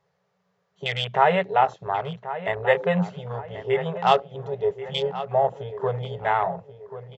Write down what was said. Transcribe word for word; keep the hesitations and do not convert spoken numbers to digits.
He retired last month and reckons he will be heading out into the field more frequently now.